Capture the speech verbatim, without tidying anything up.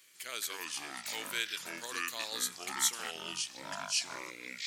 because of COVID and protocols and concerns.